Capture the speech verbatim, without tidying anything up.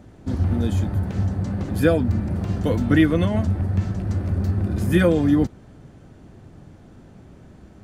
Значит, взял бревно, сделал его